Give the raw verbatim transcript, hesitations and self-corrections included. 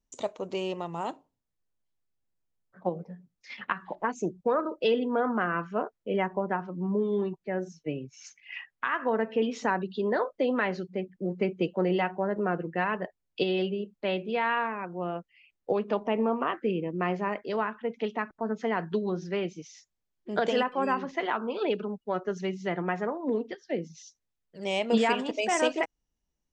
para poder mamar? Acorda. Assim, quando ele mamava, ele acordava muitas vezes. Agora que ele sabe que não tem mais o T T, quando ele acorda de madrugada, ele pede água, ou então pede mamadeira. Mas a, eu acredito que ele está acordando, sei lá, duas vezes. Entendi. Antes ele acordava, sei lá, eu nem lembro quantas vezes eram, mas eram muitas vezes. Né, meu e filho a minha também esperança sempre